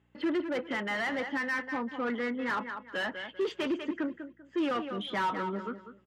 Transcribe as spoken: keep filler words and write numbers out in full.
Çocuk veterinere veteriner kontrollerini yaptı. Hiç de bir sıkıntısı yokmuş yavrumuzun.